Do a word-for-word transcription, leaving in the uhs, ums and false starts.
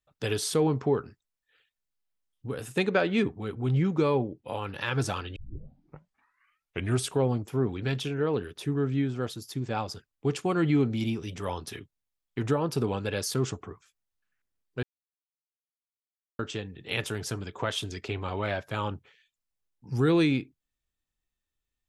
that is so important. Think about you. When you go on Amazon and, you, and you're scrolling through, we mentioned it earlier, two reviews versus two thousand. Which one are you immediately drawn to? You're drawn to the one that has social proof. And answering some of the questions that came my way, I found really